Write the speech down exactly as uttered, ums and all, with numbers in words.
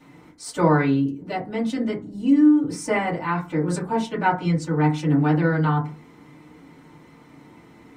story that mentioned that you said after, it was a question about the insurrection and whether or not